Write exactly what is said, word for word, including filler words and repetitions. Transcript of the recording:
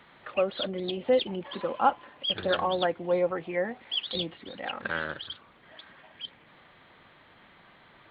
close underneath it, it needs to go up. If mm-hmm. they're all like way over here, it needs to go down. Uh.